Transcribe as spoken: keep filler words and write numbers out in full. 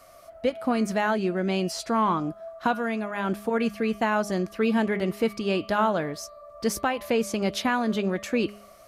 Bitcoin's value remains strong, hovering around forty-three thousand three hundred fifty-eight dollars, despite facing a challenging retreat